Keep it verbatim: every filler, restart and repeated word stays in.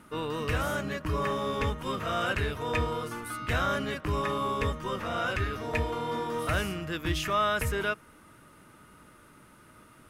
ज्ञान को उपहार हो, ज्ञान को उपहार हो, अंधविश्वास रब